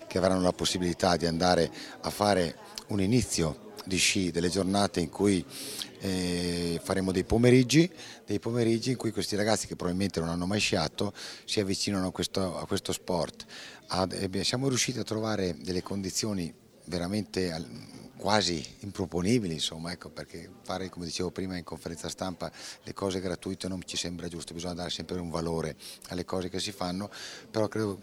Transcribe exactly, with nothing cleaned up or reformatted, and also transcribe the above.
che avranno la possibilità di andare a fare un inizio di sci, delle giornate in cui eh, faremo dei pomeriggi, dei pomeriggi in cui questi ragazzi che probabilmente non hanno mai sciato si avvicinano a questo, a questo sport. Ad, eh, siamo riusciti a trovare delle condizioni veramente al, quasi improponibili, insomma, ecco, perché fare, come dicevo prima in conferenza stampa, le cose gratuite non ci sembra giusto, bisogna dare sempre un valore alle cose che si fanno, però credo